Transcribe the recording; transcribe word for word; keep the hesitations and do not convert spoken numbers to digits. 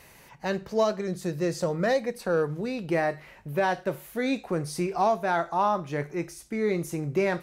and plug it into this omega term, we get that the frequency of our object experiencing damped